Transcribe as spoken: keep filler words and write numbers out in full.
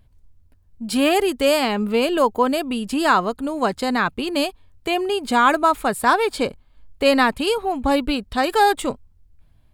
જે રીતે એમવે લોકોને બીજી આવકનું વચન આપીને તેમની જાળમાં ફસાવે છે, તેનાથી હું ભયભીત થઈ ગયો છું.